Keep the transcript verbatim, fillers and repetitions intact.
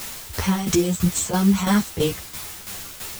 Pad isn't some half-baked.